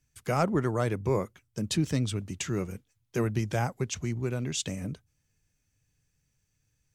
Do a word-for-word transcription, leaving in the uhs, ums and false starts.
If God were to write a book, then two things would be true of it. There would be that which we would understand,